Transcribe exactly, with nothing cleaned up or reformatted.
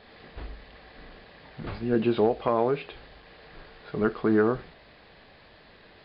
There's the edges all polished, so they're clear.